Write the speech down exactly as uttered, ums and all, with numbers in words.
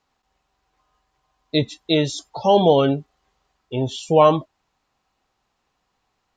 It is common in swamp